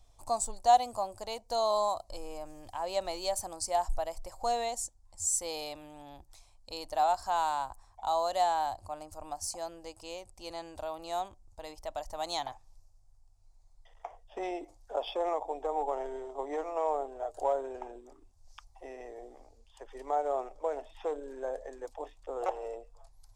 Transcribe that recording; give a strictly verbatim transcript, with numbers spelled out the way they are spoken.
consultar en concreto, eh, había medidas anunciadas para este jueves. Se eh, trabaja ahora con la información de que tienen reunión prevista para esta mañana. Sí, ayer nos juntamos con el gobierno, en la cual eh, se firmaron, bueno, se hizo el, el depósito de,